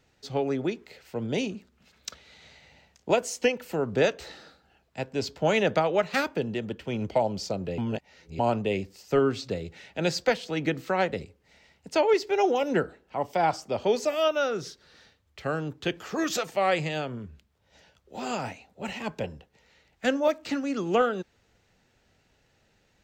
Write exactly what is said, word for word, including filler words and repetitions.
Holy Week from me. Let's think for a bit at this point about what happened in between Palm Sunday, Monday, Thursday, and especially Good Friday. It's always been a wonder how fast the hosannas turned to crucify him. Why? What happened? And what can we learn?